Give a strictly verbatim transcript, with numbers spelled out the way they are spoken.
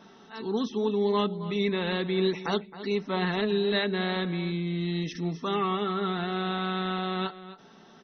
رسل ربنا بالحق فهل لنا من شفعاء